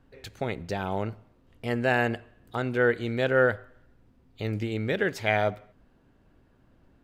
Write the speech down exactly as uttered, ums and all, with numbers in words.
to point down, and then under emitter, in the emitter tab,